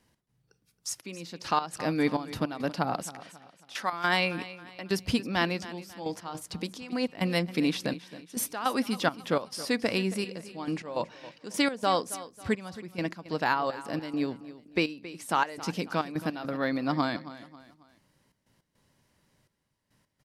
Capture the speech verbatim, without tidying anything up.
finish a task and move on to another task. Try and just pick manageable small tasks to begin with and then finish them. So start with your junk drawer. Super easy, it's one drawer. You'll see results pretty much within a couple of hours, and then you'll be excited to keep going with another room in the home.